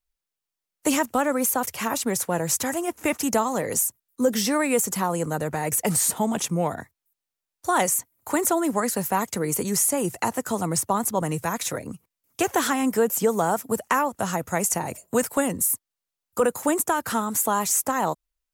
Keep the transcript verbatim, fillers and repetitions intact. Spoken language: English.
They have buttery soft cashmere sweaters starting at fifty dollars, luxurious Italian leather bags, and so much more. Plus, Quince only works with factories that use safe, ethical, and responsible manufacturing. Get the high-end goods you'll love without the high price tag with Quince. Go to quince dot com slash style